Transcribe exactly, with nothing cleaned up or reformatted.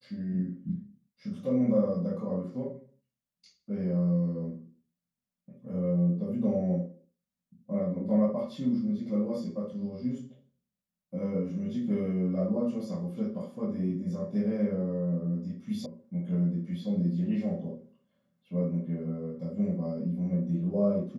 Je suis je suis totalement d'a d'accord avec toi et heu heu, tu as vu dans voilà, dans dans la partie où je me dis que la loi, c'est pas toujours juste, heu, je me dis que la loi, tu vois, ça reflète parfois des des intérêts, heu, des puissants, donc heu, des puissants, des dirigeants, quoi. Tu vois? Donc heu, tu as vu, on va ils vont mettre des lois et tout